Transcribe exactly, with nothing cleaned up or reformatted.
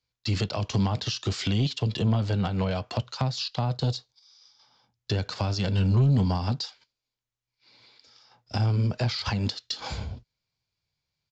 Die wird automatisch gepflegt und immer wenn ein neuer Podcast startet, der quasi eine Nullnummer hat, ähm, erscheint